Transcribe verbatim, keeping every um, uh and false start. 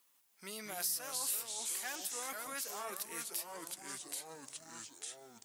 Me myself can't work without it.